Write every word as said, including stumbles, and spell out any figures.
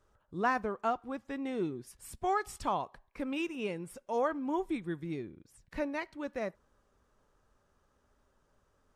Lather up with the news, sports talk, comedians, or movie reviews. Connect with that